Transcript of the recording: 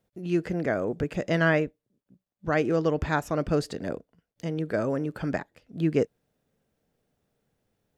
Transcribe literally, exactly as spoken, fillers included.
you can go because, and I write you a little pass on a Post-it note and you go and you come back. You get